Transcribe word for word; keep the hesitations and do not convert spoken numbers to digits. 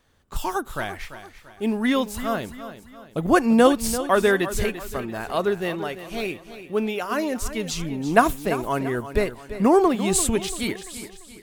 car crash, car crash in real time. Real time. Like, what notes, what notes are there to are take there from that other than, like, hey, when the audience gives you nothing on your bit, normally you switch gears.